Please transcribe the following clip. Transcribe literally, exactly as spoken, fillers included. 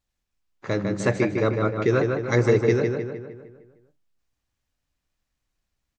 كان ساكن جنبك كده، حاجة زي كده.